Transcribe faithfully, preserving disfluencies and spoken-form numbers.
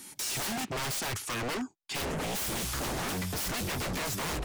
Can we say firmer? Can we say firmer?